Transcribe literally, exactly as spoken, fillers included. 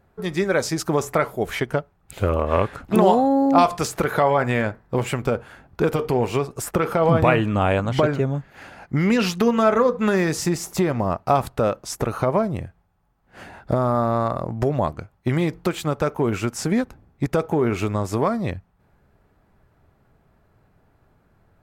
День российского страховщика. Так. Но ну... автострахование, в общем-то, это тоже страхование. Больная наша Боль... тема. Международная система автострахования, э, бумага, имеет точно такой же цвет и такое же название,